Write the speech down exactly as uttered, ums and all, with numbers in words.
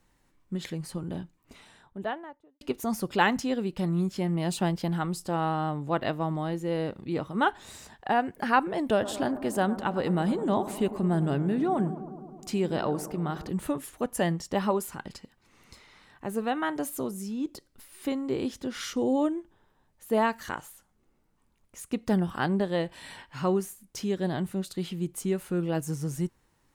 Mischlingshunde. Und dann natürlich gibt es noch so Kleintiere wie Kaninchen, Meerschweinchen, Hamster, whatever, Mäuse, wie auch immer, ähm, haben in Deutschland gesamt aber immerhin noch vier Komma neun Millionen Tiere ausgemacht, in fünf Prozent der Haushalte. Also wenn man das so sieht, finde ich das schon sehr krass. Es gibt da noch andere Haustiere, in Anführungsstrichen, wie Ziervögel, also so